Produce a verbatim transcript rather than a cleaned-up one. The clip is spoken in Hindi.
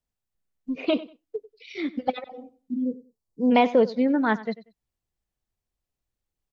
मैं मैं सोच रही हूँ मैं मास्टर